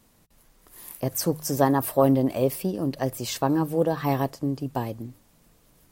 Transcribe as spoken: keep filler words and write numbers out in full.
Er zog zu seiner Freundin Elfi und als sie schwanger wurde, heirateten die beiden.